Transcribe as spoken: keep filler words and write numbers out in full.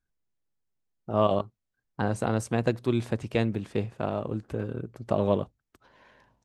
اه، انا س- انا سمعتك بتقول الفاتيكان بالفه، فقلت تنطق غلط.